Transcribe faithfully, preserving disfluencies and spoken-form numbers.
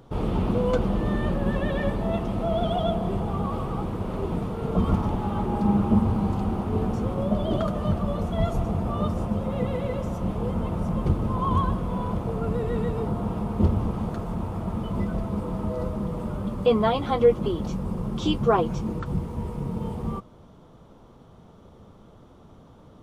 In nine hundred feet, keep right.